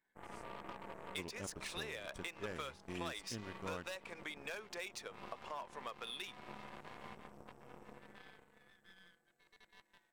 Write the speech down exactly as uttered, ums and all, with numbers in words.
It is clear in the first place that there can be no datum apart from a belief.